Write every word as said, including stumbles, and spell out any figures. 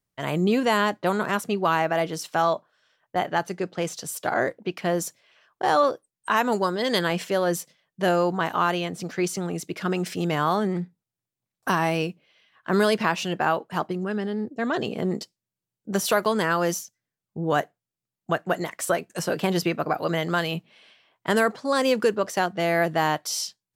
And I knew that. Don't ask me why, but I just felt that that's a good place to start because, well, I'm a woman and I feel as though my audience increasingly is becoming female, and I, I'm really passionate about helping women and their money. And the struggle now is what, what, what next? Like, so it can't just be a book about women and money. And there are plenty of good books out there that